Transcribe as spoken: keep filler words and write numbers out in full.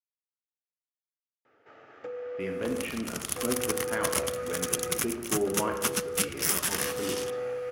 The invention of smokeless powder rendered the big bore rifles of the era obsolete.